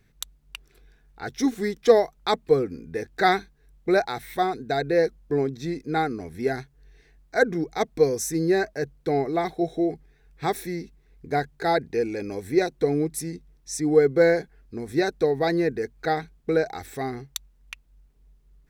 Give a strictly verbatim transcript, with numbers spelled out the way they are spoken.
Atsuƒui tsɔ apel ɖeka kple afã da ɖe kplɔ̃ dzi na nɔvia. Eɖu apel si nye etɔ̃ la xoxo hafi gaka ɖe le nɔvia tɔ ŋuti si wɔe be nɔvia tɔ va nye ɖeka kple afã.